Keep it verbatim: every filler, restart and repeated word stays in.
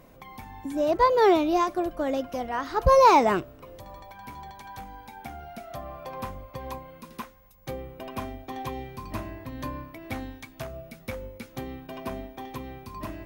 Zeba no nariakuru kolekara hapalalang.